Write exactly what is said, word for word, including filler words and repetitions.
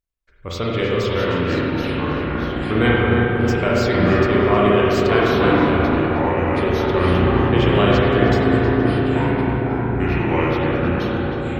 Or some jail experiments. Remember, it's about signaling to your body that it's time to land. Visualize the